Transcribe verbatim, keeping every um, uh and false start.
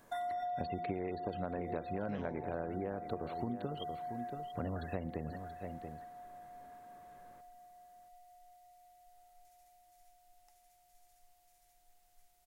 Así que esta es una meditación en la que cada día todos juntos, todos juntos ponemos esa intención.